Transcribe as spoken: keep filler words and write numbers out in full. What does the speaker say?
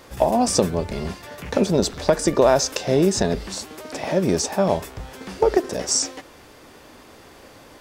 awesome looking. It comes in this plexiglass case and it's heavy as hell. Look at this.